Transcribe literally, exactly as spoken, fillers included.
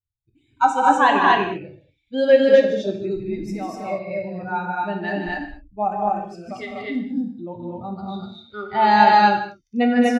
Alltså det här är det. Vi var ju köpt utomhus, jag och våra vänner. Bara bara så lång lång annars. Nej men